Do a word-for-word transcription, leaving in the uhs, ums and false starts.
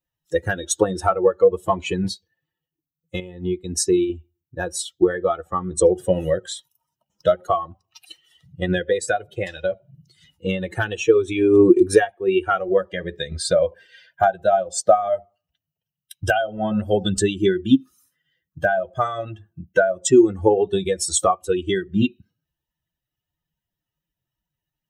that kind of explains how to work all the functions. And you can see that's where I got it from. It's old phone works dot com. And they're based out of Canada. And it kind of shows you exactly how to work everything. So how to dial star, dial one, hold until you hear a beep, dial pound, dial two, and hold against the stop till you hear a beep.